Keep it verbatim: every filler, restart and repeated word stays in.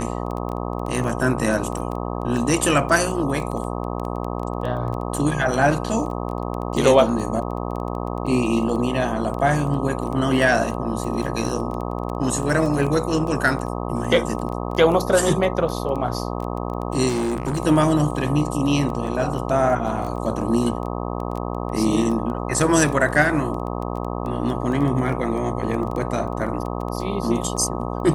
es bastante alto. De hecho, La Paz es un hueco. Ya. Subes al alto, que es donde va, y, y lo miras. A La Paz es un hueco, una hollada, es como si hubiera quedado, como si fuera un, el hueco de un volcán. Imagínate tú. Que unos tres mil metros o más. Eh, un poquito más, unos tres mil quinientos. El alto está a cuatro mil. Sí. Y los que somos de por acá no, no, nos ponemos mal cuando vamos para allá, nos cuesta adaptarnos. Sí, sí. Muchísimo.